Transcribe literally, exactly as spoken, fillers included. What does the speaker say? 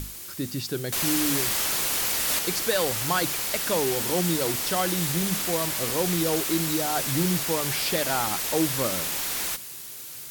Dit is de Mercurius. Ik speel Mike Echo Romeo Charlie Uniform Romeo India Uniform Sierra over.